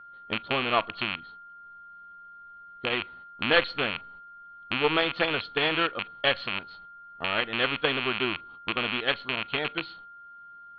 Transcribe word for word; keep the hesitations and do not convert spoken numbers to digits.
employment opportunities. Okay? Next thing, we will maintain a standard of excellence, all right, in everything that we do. We're going to be excellent on campus.